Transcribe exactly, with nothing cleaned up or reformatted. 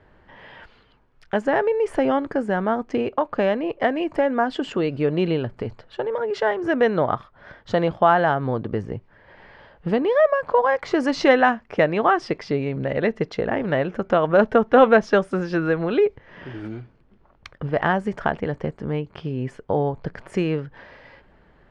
אז זה היה מין ניסיון כזה, אמרתי, אוקיי, אני, אני אתן משהו שהוא הגיוני לי לתת, שאני מרגישה עם זה בנוח, שאני יכולה לעמוד בזה. ונראה מה קורה כשזה שאלה, כי אני רואה שכשהיא מנהלת את שאלה, היא מנהלת אותו הרבה יותר טוב מאשר שזה מולי. Mm-hmm. ואז התחלתי לתת דמי כיס או תקציב,